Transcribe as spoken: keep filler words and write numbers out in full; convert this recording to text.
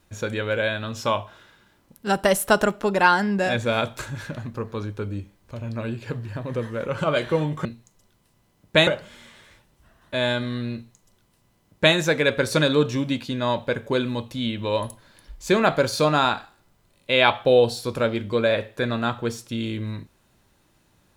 Pensa di avere, non so... La testa troppo grande. Esatto, a proposito di paranoie che abbiamo davvero. Vabbè, comunque... Pen- ehm, pensa che le persone lo giudichino per quel motivo. Se una persona è a posto, tra virgolette, non ha questi...